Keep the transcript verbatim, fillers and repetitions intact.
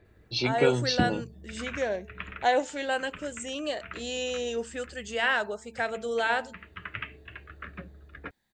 Aí eu fui Gigante, lá, né? gigante. Aí eu fui lá na cozinha e o filtro de água ficava do lado